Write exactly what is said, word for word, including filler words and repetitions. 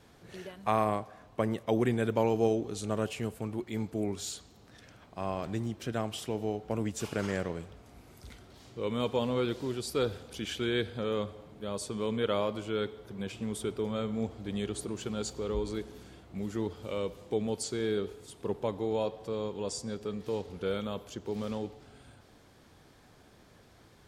a paní Aury Nedbalovou z nadačního fondu Impuls. A nyní předám slovo panu vicepremiérovi. Dámy a pánové, děkuji, že jste přišli. Já jsem velmi rád, že k dnešnímu světovému dni roztroušené sklerózy můžu pomoci zpropagovat vlastně tento den a připomenout